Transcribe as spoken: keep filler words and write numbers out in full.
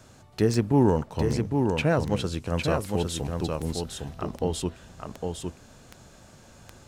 There's a bull run coming. There's a bull run Try coming. as much as you can Try to afford some tokens and also and also